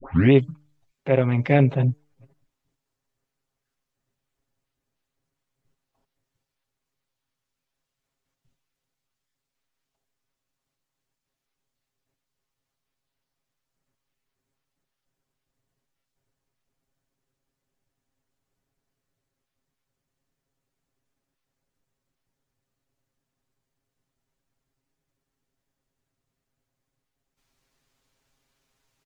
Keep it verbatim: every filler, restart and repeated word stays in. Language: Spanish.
Sí, pero me encantan.